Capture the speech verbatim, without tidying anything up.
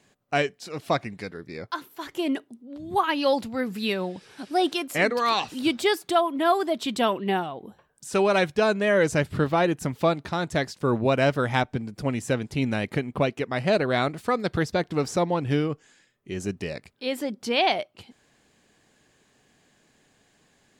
I, it's a fucking good review. A fucking wild review. Like, it's... And we're off. You just don't know that you don't know. So what I've done there is I've provided some fun context for whatever happened in twenty seventeen that I couldn't quite get my head around from the perspective of someone who is a dick. Is a dick.